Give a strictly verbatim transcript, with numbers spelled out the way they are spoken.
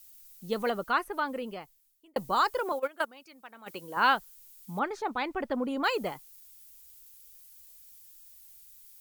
எவ்வளவு காசு வாங்குறீங்க? இந்த பாத்ரூமை ஒழுங்கா மெயின்டைன் பண்ண மாட்டீங்களா? மனுஷன் பயன்படுத்த முடியுமா இத?